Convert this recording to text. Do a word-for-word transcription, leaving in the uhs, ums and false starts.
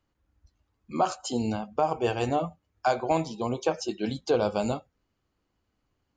Martín Barberena a grandi dans le quartier de Little Havana.